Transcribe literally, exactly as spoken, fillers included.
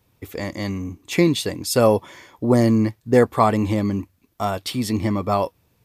and change things. So when they're prodding him and uh, teasing him about